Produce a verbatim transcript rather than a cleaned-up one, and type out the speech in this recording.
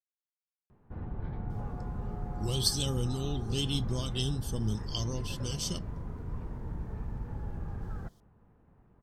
Was there an old lady brought in from an auto smash-up?